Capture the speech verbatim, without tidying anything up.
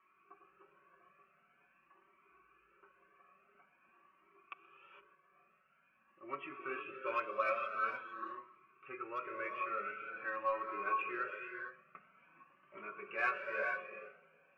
Once you finish installing the last screw, take a look and make sure that it's parallel with the edge here, and that the gasket